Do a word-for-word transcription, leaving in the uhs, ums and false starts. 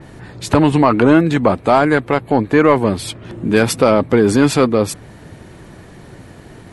Estamos numa grande batalha para conter o avanço desta presença das